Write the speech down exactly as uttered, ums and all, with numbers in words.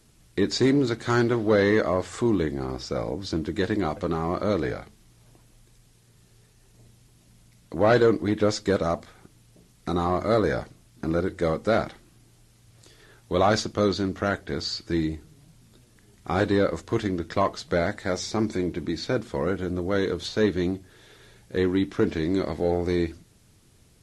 It seems a kind of way of fooling ourselves into getting up an hour earlier. Why don't we just get up an hour earlier and let it go at that? Well, I suppose in practice the idea of putting the clocks back has something to be said for it in the way of saving a reprinting of all the